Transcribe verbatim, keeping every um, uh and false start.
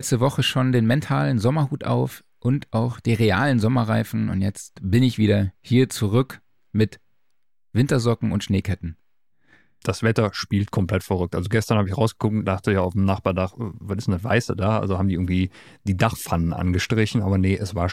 letzte Woche schon den mentalen Sommerhut auf und auch die realen Sommerreifen und jetzt bin ich wieder hier zurück mit Wintersocken und Schneeketten. Das Wetter spielt komplett verrückt. Also gestern habe ich rausgeguckt und dachte ja auf dem Nachbardach, was ist denn das Weiße da? Also haben die irgendwie die Dachpfannen angestrichen, aber nee, es war